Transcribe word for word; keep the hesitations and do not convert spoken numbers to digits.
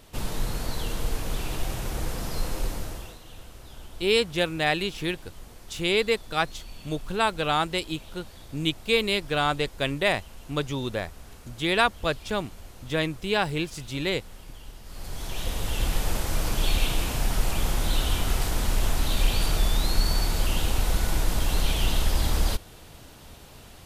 एह् जरनैली सिड़क छे दे कच्छ मुखला ग्रांऽ दे इक निक्के नेह् ग्रांऽ दे कंढै मजूद ऐ, जेह्‌ड़ा पच्छम जयंतिया हिल्स जिले